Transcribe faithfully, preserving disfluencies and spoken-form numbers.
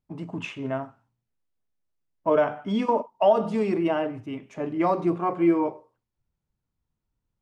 di cucina. Ora, io odio i reality, cioè li odio proprio